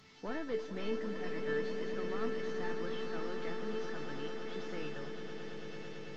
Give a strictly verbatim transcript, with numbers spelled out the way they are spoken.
One of its main competitors is the long-established fellow Japanese company, Shiseido.